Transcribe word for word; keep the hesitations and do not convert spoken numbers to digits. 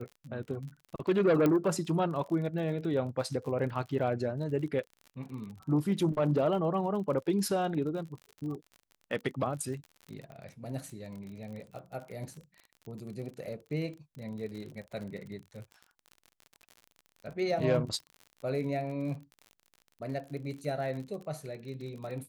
Nah, itu aku juga agak lupa sih, cuman aku ingatnya yang itu yang pas dia keluarin haki rajanya, jadi kayak Mm-mm. Luffy cuman jalan orang-orang pada pingsan gitu kan. Epic banget sih. Iya, banyak sih yang yang arc yang ujung-ujung itu epic yang jadi ingetan kayak gitu. Tapi yang yeah, paling yang banyak dibicarain itu pas lagi di Marineford.